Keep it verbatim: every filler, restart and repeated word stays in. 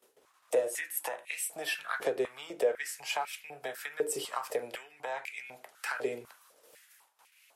Der Sitz der Estnischen Akademie der Wissenschaften befindet sich auf dem Domberg in Tallinn.